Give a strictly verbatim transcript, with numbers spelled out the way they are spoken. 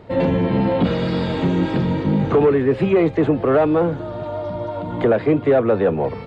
Como les decía, este es un programa que la gente habla de amor.